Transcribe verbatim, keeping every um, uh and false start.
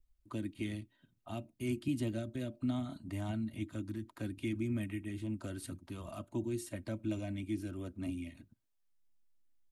करके आप एक ही जगह पे अपना ध्यान एकाग्रित करके भी मेडिटेशन कर सकते हो। आपको कोई सेटअप लगाने की ज़रूरत नहीं है।